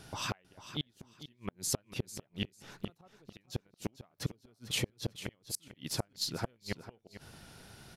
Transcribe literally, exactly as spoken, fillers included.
海洋艺术金门三天两夜。那它这个行程的主打特色是全程没有自取一餐食，还有牛肉。